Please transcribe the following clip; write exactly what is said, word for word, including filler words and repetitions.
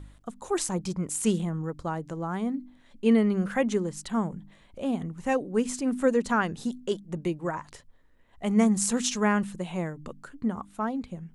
"Of course I didn't see him," replied the lion, in an incredulous tone, and, without wasting further time, he ate the big rat, and then searched around for the hare, but could not find him.